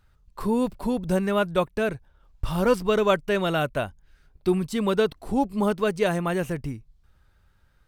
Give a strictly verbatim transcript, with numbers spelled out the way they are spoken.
खूप खूप धन्यवाद, डॉक्टर! फारच बरं वाटतंय मला आता. तुमची मदत खूप महत्त्वाची आहे माझ्यासाठी.